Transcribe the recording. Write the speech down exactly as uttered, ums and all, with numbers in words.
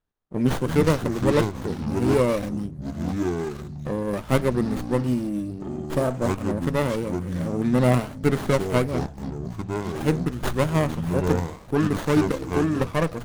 ومش واخدها خلي بالك إن هي يعني آه، حاجة بالنسبة لي صعبة، أنا واخدها يعني، أو إن أنا أحترف فيها في حاجة. بحب السباحة عشان خاطر كل فايدة كل حركة